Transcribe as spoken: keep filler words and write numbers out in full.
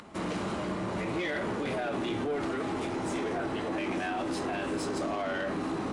And here we have the boardroom. You can see we have people hanging out, and this is our